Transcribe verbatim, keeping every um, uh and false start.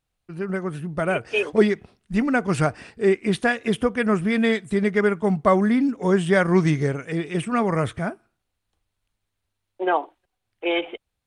Es una cosa sin parar. Sí. Oye, dime una cosa, eh, esta, ¿esto que nos viene tiene que ver con Paulín o es ya Rüdiger? Eh, ¿Es una borrasca? No, es